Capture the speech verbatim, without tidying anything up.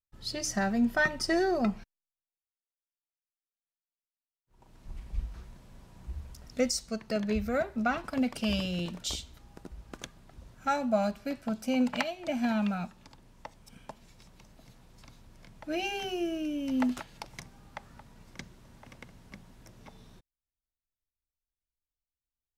She's having fun too. Let's put the beaver back on the cage. How about we put him in the hammock? Whee!